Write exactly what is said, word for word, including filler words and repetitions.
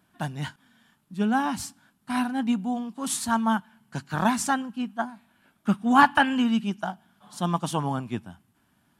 Ya. Jelas, karena dibungkus sama kekerasan kita, kekuatan diri kita, sama kesombongan kita.